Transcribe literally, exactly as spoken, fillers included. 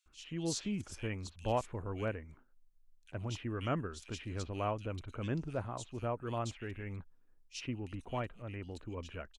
She will see the things bought for her wedding, and when she remembers that she has allowed them to come into the house without remonstrating, she will be quite unable to object.